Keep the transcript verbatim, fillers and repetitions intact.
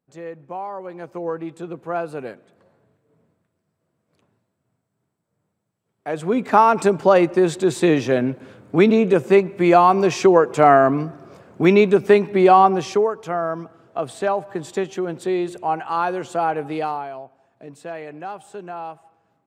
borrowing authority to the President. As we contemplate this decision, we need to think beyond the short term. We need to think beyond the short term of self-constituencies on either side of the aisle and say enough's enough.